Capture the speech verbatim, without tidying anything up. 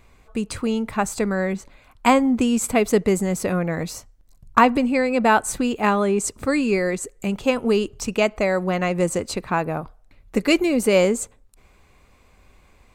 between customers and these types of business owners. I've been hearing about Sweet Alleys for years and can't wait to get there when I visit Chicago. The good news is